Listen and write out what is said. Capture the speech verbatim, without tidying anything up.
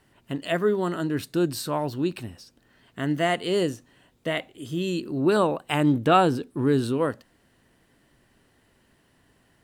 And everyone understood Saul's weakness, and that is that he will and does resort